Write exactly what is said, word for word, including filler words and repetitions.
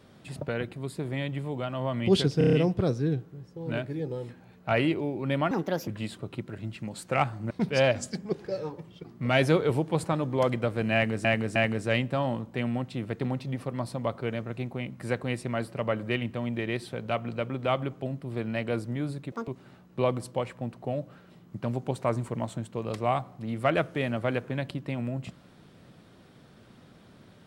A gente espera que você venha divulgar novamente. Poxa, aqui, será um prazer. É uma né? alegria enorme. Aí o, o Neymar não trouxe o disco aqui pra gente mostrar, né? É. Mas eu, eu vou postar no blog da Venegas, Venegas, Venegas aí, então tem um monte, vai ter um monte de informação bacana, né? Para quem conhe, quiser conhecer mais o trabalho dele, então o endereço é w w w ponto venegas music ponto blogspot ponto com. Então vou postar as informações todas lá e vale a pena, vale a pena que tem um monte